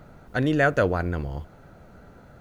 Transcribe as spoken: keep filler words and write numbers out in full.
อันนี้แล้วแต่วันนะหมอ